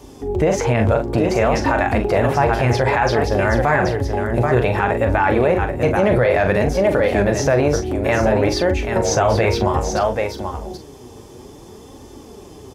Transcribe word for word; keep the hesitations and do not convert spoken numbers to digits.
This handbook details how to identify cancer hazards in our environment, including how to evaluate and integrate evidence for human studies, animal research, and cell-based models.